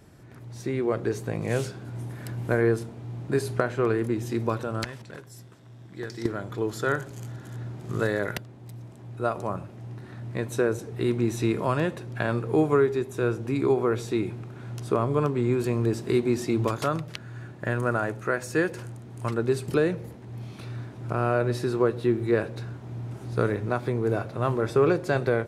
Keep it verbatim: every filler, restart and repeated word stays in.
see what this thing is. There is this special A B C button on it. Let's get even closer. There, that one. It says A B C on it, and over it it says D over C. So I'm going to be using this A B C button, and when I press it on the display, uh, this is what you get. Sorry, nothing with that, a number. So let's enter